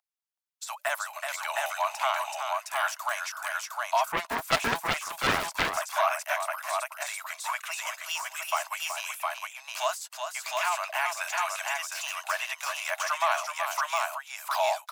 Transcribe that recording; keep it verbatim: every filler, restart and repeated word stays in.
So everyone can go home on time. There's Grainger, there's Grainger, offering professional grade supplies, supplies, expert product, so you can quickly and easily find what you need. Find what you need. Plus, plus, you can count on access to a team ready to go the extra mile, the extra mile for you. Call